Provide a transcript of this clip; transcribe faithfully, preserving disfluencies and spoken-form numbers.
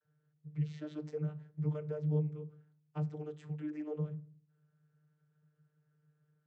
বিশ্বাস হচ্ছে না দোকানটা আজ বন্ধ। আজ তো কোনো ছুটির দিনও নয়।